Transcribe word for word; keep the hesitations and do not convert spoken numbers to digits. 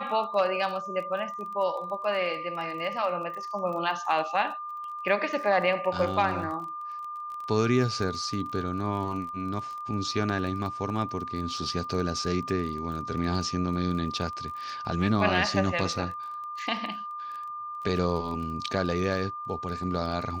un poco, digamos, si le pones tipo un poco de, de mayonesa o lo metes como en una salsa, creo que se pegaría un poco el pan, Ah, ¿no? podría ser, sí, pero no, no funciona de la misma forma porque ensucias todo el aceite y bueno, terminas haciendo medio un enchastre. Al menos Bueno, eso así es nos cierto. pasa. Pero mm, claro, la idea es, vos por ejemplo agarras